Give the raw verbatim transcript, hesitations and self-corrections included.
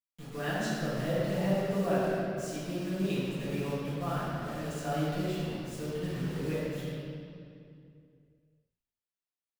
Glance from head to head of the letter, seeking the meaning that we hope to find, and the salutation so tenderly writ.